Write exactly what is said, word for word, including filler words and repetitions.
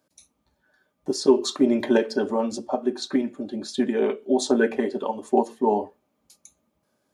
The Silk Screening Collective runs a public screen printing studio also located on the fourth floor.